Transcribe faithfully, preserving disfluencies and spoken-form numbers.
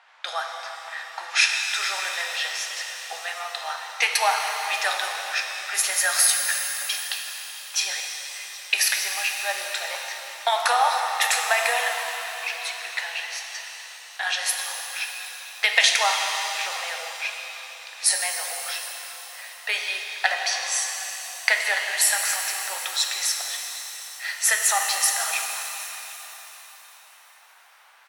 Droite, gauche, toujours le même geste, au même endroit. Tais-toi, huit heures de rouge, plus les heures sup, pique, tirer. Excusez-moi, je peux aller aux toilettes? Encore? Tu te fous de ma gueule? Je ne suis plus qu'un geste. Un geste rouge. Dépêche-toi, journée rouge. Semaine rouge. Payé à la pièce. quatre virgule cinq centimes pour douze pièces cousues. sept cents pièces par jour.